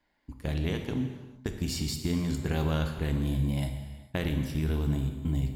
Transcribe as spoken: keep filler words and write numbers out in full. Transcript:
коллегам, так и системе здравоохранения, ориентированной на